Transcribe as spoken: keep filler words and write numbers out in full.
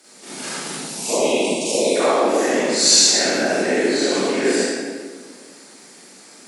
a couple things, and that is, don't you think?